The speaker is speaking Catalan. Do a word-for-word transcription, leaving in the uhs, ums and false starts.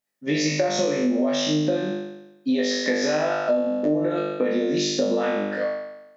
Visità sovint Washington i es casà amb una periodista blanca.